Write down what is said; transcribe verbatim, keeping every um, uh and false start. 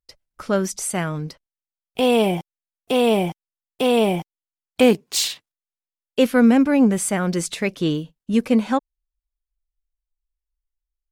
closed sound. I, I, I, itch. If remembering the sound is tricky, you can help